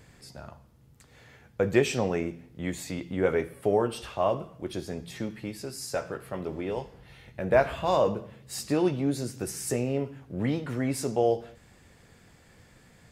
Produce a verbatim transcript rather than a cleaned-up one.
now. Additionally, you see you have a forged hub, which is in two pieces separate from the wheel, and that hub still uses the same regreasable